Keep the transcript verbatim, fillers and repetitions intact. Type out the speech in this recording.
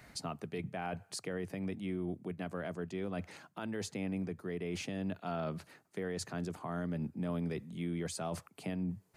It's not the big, bad, scary thing that you would never, ever do. Like understanding the gradation of various kinds of harm and knowing that you yourself can